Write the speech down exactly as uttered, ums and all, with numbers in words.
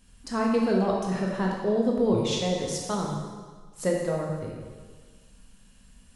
"I give a lot to have had all the boys share this fun," said Dorothy.